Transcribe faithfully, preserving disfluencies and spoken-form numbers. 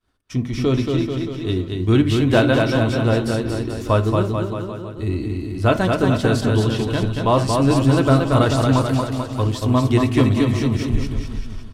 Çünkü şöyle ki e, böyle bir şey derlermiş olması gayet faydalı. E, zaten kitabın içerisinde dolaşırken bazı isimler üzerine ben araştırmak, araştırmam gerekiyor mu diye düşünmüştüm.